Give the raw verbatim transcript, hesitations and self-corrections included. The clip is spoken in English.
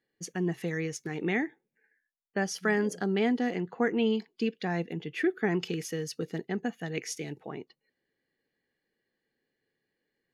A Nefarious Nightmare. Best friends Amanda and Courtney deep dive into true crime cases with an empathetic standpoint.